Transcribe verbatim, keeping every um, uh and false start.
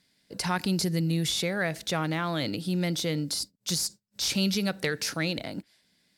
talking to the new sheriff, John Allen, he mentioned just changing up their training.